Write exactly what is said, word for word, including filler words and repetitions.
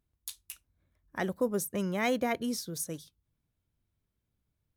Alkubus ɗin ya yi daɗi sosai.